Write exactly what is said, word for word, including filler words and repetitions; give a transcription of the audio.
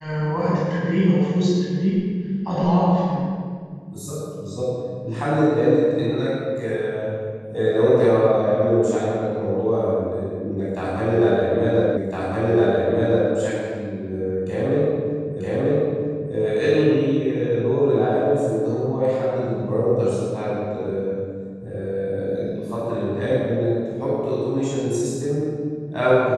آه، وقت التدريب او فلوس التدريب اضعاف يعني. بالظبط بالظبط. الحل التالت انك آه، آه، لو انت يا عم مش عاجبك موضوع ال- انك تعتمد على عمالة انك تعتمد على عمالة بشكل آه، كامل كامل آه، الغي آه، دور العامل في ان هو يحدد البارامترز بتاعت آه، آه، الخط الانتاج، بانك تحط اوتوميشن سيستم او